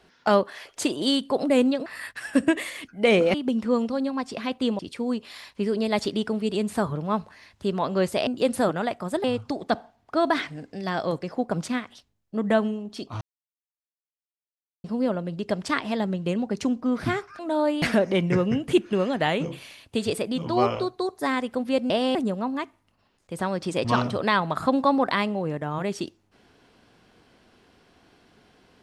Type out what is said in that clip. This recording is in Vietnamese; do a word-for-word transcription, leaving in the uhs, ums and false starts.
Ờ, chị cũng đến những để bình thường thôi, nhưng mà chị hay tìm một chị chui. Ví dụ như là chị đi công viên Yên Sở đúng không? Thì mọi người sẽ Yên Sở nó lại có rất là tụ tập, cơ bản là ở cái khu cắm trại. Nó đông, chị À, không hiểu là mình đi cắm trại hay là mình đến một cái chung cư khác nơi để nướng thịt nướng ở đấy. Thì chị sẽ đi tút vâng, tút tút ra thì công viên e nhiều ngóc ngách. Thế xong rồi chị sẽ chọn vâng. chỗ nào mà không có một ai ngồi ở đó để chị